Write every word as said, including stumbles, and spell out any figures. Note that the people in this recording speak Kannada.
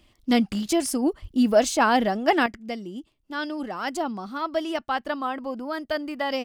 ನನ್ ಟೀಚರ್ಸು ಈ ವರ್ಷ ರಂಗನಾಟಕ್ದಲ್ಲಿ ನಾನು ರಾಜ ಮಹಾಬಲಿಯ ಪಾತ್ರ ಮಾಡ್ಬೋದು ಅಂತಂದಿದಾರೆ.